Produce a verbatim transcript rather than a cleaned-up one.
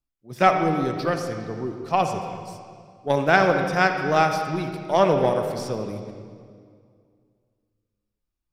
without really addressing the root cause of this. Well, now an attack last week on a water facility